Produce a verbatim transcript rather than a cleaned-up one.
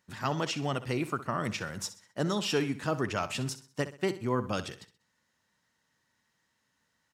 how much you want to pay for car insurance, and they'll show you coverage options that fit your budget.